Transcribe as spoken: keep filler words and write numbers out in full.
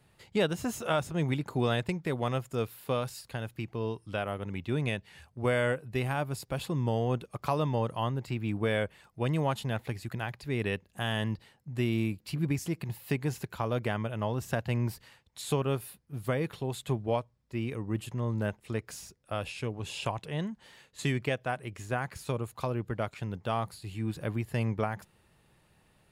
Yeah, this is uh, something really cool. And I think they're one of the first kind of people that are going to be doing it, where they have a special mode, a color mode on the T V, where when you're watching Netflix, you can activate it and the T V basically configures the color gamut and all the settings sort of very close to what the original Netflix uh, show was shot in. So you get that exact sort of color reproduction, the darks, the hues, everything, black.